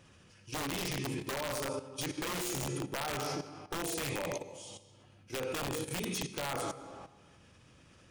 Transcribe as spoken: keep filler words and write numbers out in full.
de origem duvidosa, de preço muito baixo ou sem rótulos. Já temos vinte casos